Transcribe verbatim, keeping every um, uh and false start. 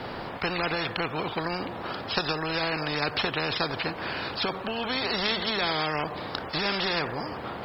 ဘင်္ဂလားဒေ့ရှ်ဘက်ကိုအကုန်လုံးဆက်သွယ်လို့ရတဲ့နေရာဖြစ်တယ်စသဖြင့်ဆိုပူပြီးအရေးကြီးတာကတော့ရမ်းပြဲပေါ့